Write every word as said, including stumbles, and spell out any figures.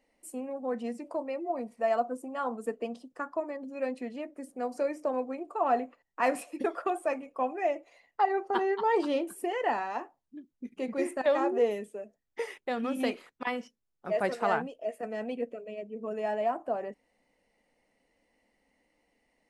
sim, no rodízio e comer muito. Daí ela falou assim: não, você tem que ficar comendo durante o dia, porque senão seu estômago encolhe. Aí você não consegue comer. Aí eu falei, mas gente, será? Fiquei com isso na Eu, cabeça. eu não sei, E mas ah, essa pode minha, falar. ami- essa minha amiga também é de rolê aleatório.